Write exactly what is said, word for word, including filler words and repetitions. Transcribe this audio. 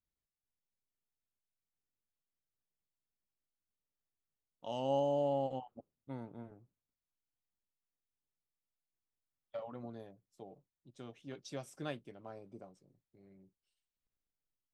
ああ、うんうん。いや、俺もね、そう。一応、ひ血は少ないっていうのは前出たんですよね。うん。